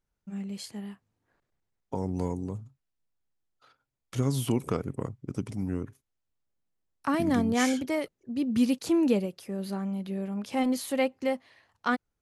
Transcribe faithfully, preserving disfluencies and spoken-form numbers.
Öyle işlere. Allah Allah. Biraz zor galiba ya da bilmiyorum. Aynen yani İlginç. bir de bir birikim gerekiyor zannediyorum ki hani sürekli